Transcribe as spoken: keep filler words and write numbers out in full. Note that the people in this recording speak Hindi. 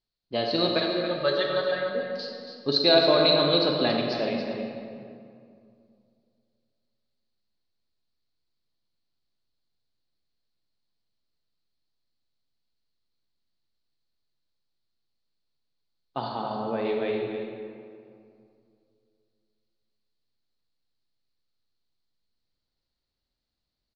जैसे वो पहले हम बजट बताएंगे, उसके अकॉर्डिंग हम लोग सब प्लानिंग्स करेंगे। हाँ वही वही।